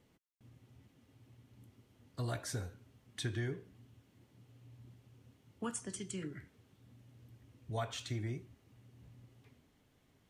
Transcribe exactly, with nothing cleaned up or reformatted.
Alexa, to-do? What's the to-do? Watch T V.